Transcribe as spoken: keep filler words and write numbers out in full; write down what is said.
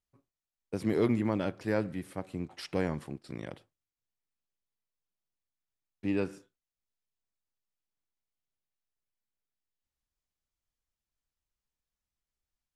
dass mir irgendjemand erklärt, wie fucking Steuern funktioniert. Wie das.